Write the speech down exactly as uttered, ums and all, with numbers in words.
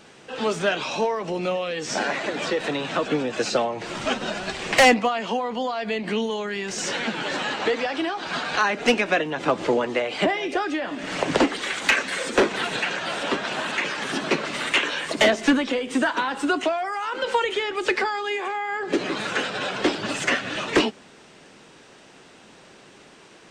What was that horrible noise? Uh, Tiffany, help me with the song. And by horrible, I mean glorious. Baby, I can help? I think I've had enough help for one day. Hey, Toe Jam! S to the K to the I to the fur. I'm the funny kid with the curly hair.